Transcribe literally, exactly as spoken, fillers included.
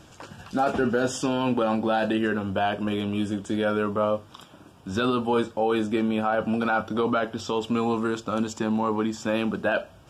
Not their best song, but I'm glad to hear them back making music together, bro. Zilla voice always get me hype. I'm gonna have to go back to Soul Smilliverse to understand more of what he's saying, but that